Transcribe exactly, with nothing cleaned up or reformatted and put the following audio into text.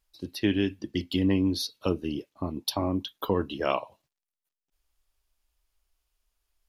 constituted the beginnings of the Entente Cordiale.